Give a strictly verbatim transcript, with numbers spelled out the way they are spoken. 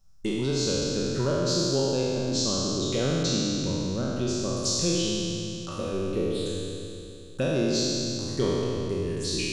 It was said that the correctness of what they had decided was guaranteed by miraculous participation, clear ghost. That is, God in their decision.